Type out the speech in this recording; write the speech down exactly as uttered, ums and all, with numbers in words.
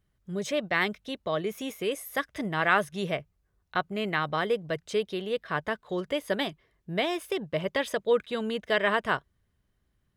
मुझे बैंक की पॉलिसी से सख्त नाराजगी है। अपने नाबालिग बच्चे के लिए खाता खोलते समय मैं इससे बेहतर सपोर्ट की उम्मीद कर रहा था।